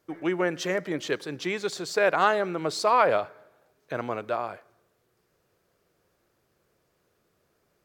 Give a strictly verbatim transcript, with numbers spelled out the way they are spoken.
we win championships. And Jesus has said, I am the Messiah, and I'm going to die.